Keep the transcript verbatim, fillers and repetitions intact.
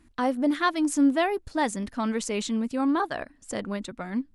"I've been having some very pleasant conversation with your mother," said Winterbourne.